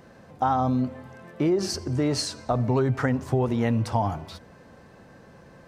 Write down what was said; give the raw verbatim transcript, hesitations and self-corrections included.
Um, is this a blueprint for the end times?